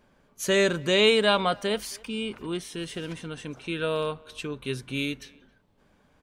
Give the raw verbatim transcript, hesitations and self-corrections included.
Cerdeira Matewski, łysy siedemdziesiąt osiem kilo, kciuk jest git.